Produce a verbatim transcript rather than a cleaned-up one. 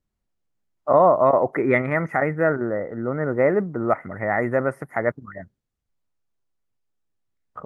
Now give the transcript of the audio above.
اه اه اوكي، يعني هي مش عايزة ال- اللون الغالب بالاحمر، هي عايزاه بس في حاجات معينة.